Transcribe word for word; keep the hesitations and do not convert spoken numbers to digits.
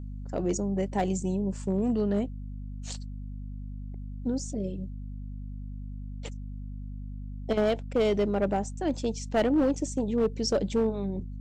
Talvez um detalhezinho no fundo, né? Não sei. É, porque demora bastante. A gente espera muito, assim, de um episódio, de um